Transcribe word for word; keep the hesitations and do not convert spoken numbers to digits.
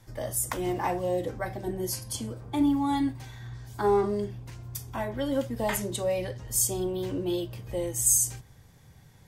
this, and I would recommend this to anyone. Um, I really hope you guys enjoyed seeing me make this